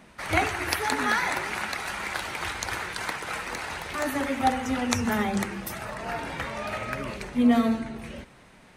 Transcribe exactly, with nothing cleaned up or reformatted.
Thank you so much. How's everybody doing tonight? You know,